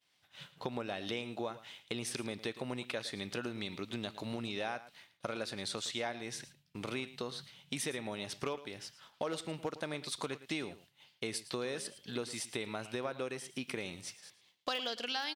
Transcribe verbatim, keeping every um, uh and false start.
como la lengua, el instrumento de comunicación entre los miembros de una comunidad, las relaciones sociales, ritos y ceremonias propias, o los comportamientos colectivos, esto es, los sistemas de valores y creencias. Por el otro lado,